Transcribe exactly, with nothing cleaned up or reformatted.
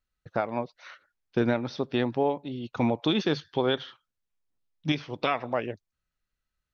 dejarnos tener nuestro tiempo y como tú dices, poder disfrutar, vaya.